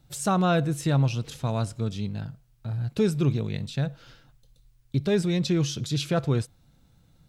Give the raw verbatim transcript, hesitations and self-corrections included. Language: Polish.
Sama edycja może trwała z godzinę. To jest drugie ujęcie. I to jest ujęcie już, gdzie światło jest